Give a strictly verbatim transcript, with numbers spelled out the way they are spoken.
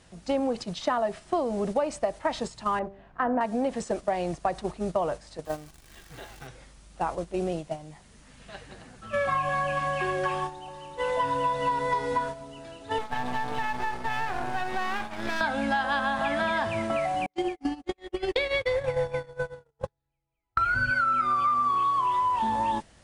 Dim-witted, shallow fool would waste their precious time and magnificent brains by talking bollocks to them. That would be me then.